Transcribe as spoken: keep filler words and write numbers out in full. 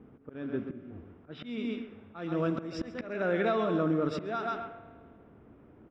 diferente tipo. Allí hay noventa y seis carreras de grado en la universidad